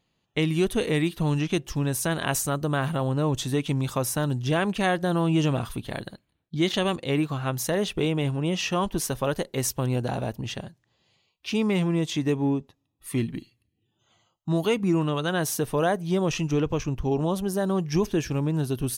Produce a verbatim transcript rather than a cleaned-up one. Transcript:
الیوت و اریک تا اونجا که تونستن اسناد و محرمانه و چیزایی که می‌خواستن رو جمع کردن و یه جا مخفی کردن. یه شبم اریک و همسرش به یه مهمونی شام تو سفارت اسپانیا دعوت میشن. کی مهمونی چیده بود؟ فیلبی. موقع بیرون اومدن از سفارت یه ماشین جلو پاشون ترمز میزنه و جفتشون رو میندازه تو